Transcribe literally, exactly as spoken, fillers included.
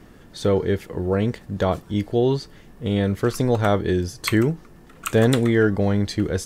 So if rank dot equals, and first thing we'll have is two, then we are going to